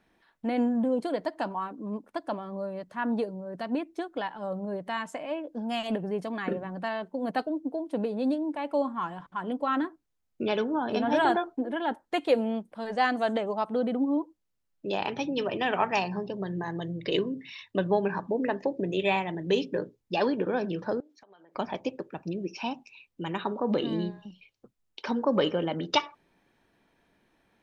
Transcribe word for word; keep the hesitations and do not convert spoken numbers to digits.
nên đưa trước để tất cả mọi tất cả mọi người tham dự, người ta biết trước là ở người ta sẽ nghe được gì trong này, và người ta cũng người ta cũng cũng chuẩn bị như những cái câu hỏi hỏi liên quan á, Dạ đúng rồi, thì em nó thấy rất cái là đó. rất là tiết kiệm thời gian và để cuộc họp đưa đi đúng hướng. Dạ em thấy như vậy nó rõ ràng hơn cho mình, mà mình kiểu mình vô mình học bốn mươi lăm phút, mình đi ra là mình biết được, giải quyết được rất là nhiều thứ, xong rồi mình có thể tiếp tục làm những việc khác mà nó không có bị Ừ. không có bị gọi là bị chắc